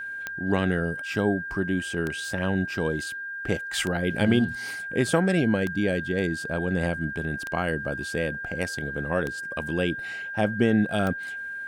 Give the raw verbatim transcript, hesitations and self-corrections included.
runner, show producer, sound choice picks, right? I mean, so many of my D I Js, uh, when they haven't been inspired by the sad passing of an artist of late, have been uh,